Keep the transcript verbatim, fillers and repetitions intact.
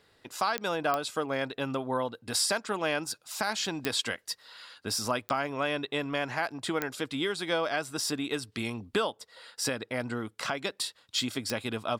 five million dollars for land in the World Decentraland's Fashion District. This is like buying land in Manhattan two hundred fifty years ago as the city is being built, said Andrew Kaigut, chief executive of